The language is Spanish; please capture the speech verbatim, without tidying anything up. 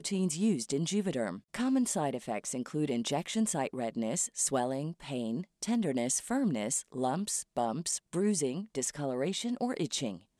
proteins used in Juvederm. Common side effects include injection site redness, swelling, pain, tenderness, firmness, lumps, bumps, bruising, discoloration, or itching.